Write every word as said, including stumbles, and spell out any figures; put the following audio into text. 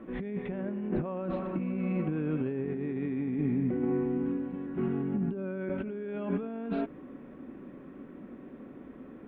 Gekend had iedereen de kleur bestaat.